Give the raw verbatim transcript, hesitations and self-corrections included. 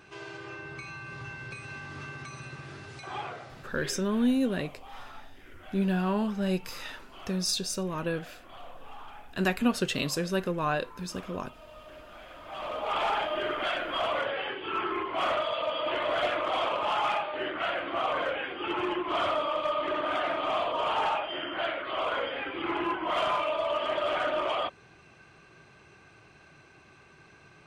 personally, like, you know, like there's just a lot of, and that can also change. There's like a lot, there's like a lot.